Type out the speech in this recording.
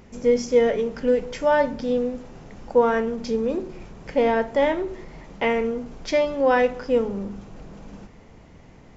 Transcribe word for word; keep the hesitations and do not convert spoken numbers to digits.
this year include Chua Gim Guan Jimmy, Claire Tham and Cheng Wai Keung.